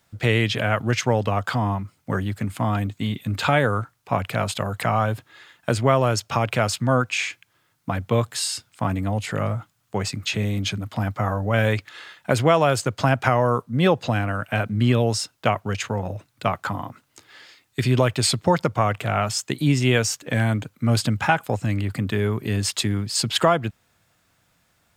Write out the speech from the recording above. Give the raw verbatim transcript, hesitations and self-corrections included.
page at rich roll dot com, where you can find the entire podcast archive, as well as podcast merch, my books, Finding Ultra, Voicing Change in the Plant Power Way, as well as the Plant Power Meal Planner at meals dot rich roll dot com. If you'd like to support the podcast, the easiest and most impactful thing you can do is to subscribe to